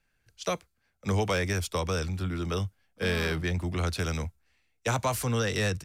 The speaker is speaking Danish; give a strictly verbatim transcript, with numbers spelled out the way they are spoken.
Stop. Og nu håber jeg ikke, at jeg har stoppet alle dem, der lyttede med øh, ved en Google-højtaler nu. Jeg har bare fundet ud af, at